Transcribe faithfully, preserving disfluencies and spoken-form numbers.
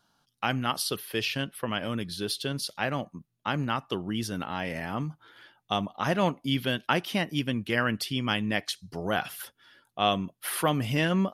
I'm not sufficient for my own existence. I don't, I'm not the reason I am. Um, I don't even, I can't even guarantee my next breath. Um, from him,